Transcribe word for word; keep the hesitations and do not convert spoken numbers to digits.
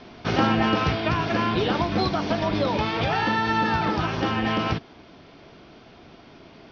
Y la bombuta se murió.